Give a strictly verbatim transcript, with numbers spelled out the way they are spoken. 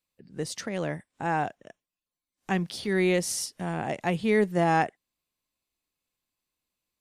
this trailer. Uh, I'm curious. Uh, I, I hear that